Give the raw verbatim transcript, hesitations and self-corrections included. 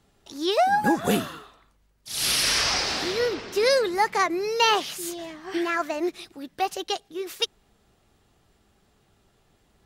You? No way. You do look a mess. Yeah. Now then, we'd better get you fixed.